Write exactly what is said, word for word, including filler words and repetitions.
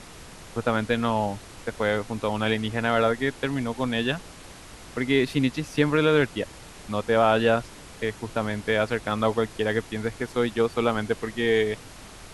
Justamente no se fue junto a una alienígena, ¿verdad? Que terminó con ella, porque Shinichi siempre le advertía, no te vayas eh, justamente acercando a cualquiera que pienses que soy yo solamente porque